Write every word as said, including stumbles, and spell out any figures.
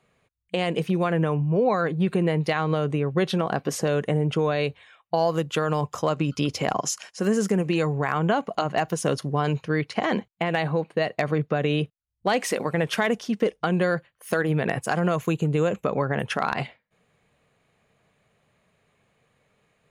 And if you want to know more, you can then download the original episode and enjoy all the journal clubby details. So this is going to be a roundup of episodes one through ten. And I hope that everybody likes it. We're going to try to keep it under thirty minutes. I don't know if we can do it, but we're going to try.